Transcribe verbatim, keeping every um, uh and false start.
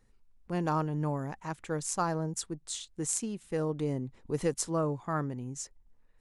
went on Honora after a silence which the sea filled in with its low harmonies.